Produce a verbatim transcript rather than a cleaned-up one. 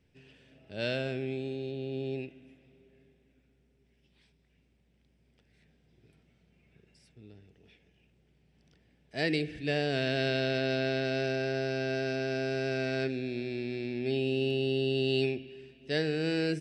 آمين. بسم الله الرحمن ألف لام ميم.